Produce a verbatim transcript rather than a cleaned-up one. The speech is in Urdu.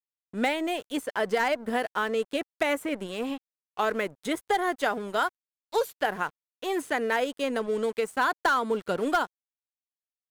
میں نے اس عجائب گھر آنے کے پیسے دیے ہیں اور میں جس طرح چاہوں گا اس طرح ان صناعی کے نمونوں کے ساتھ تعامل کروں گا۔